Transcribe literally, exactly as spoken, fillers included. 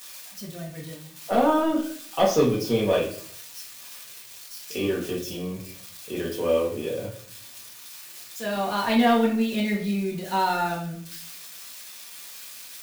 to join Virginia? Uh, I'll say between like eight or fifteen, eight or twelve, yeah. So uh, I know when we interviewed um,